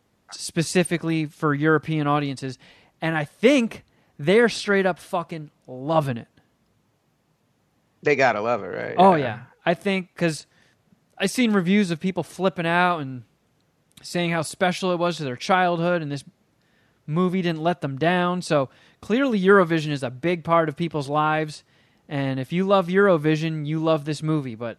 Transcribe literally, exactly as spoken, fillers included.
specifically for European audiences, and I think they're straight up fucking loving it. They gotta love it, right? Oh yeah, yeah. I think because I've seen reviews of people flipping out and saying how special it was to their childhood, and this movie didn't let them down. So clearly Eurovision is a big part of people's lives, and if you love Eurovision, you love this movie. But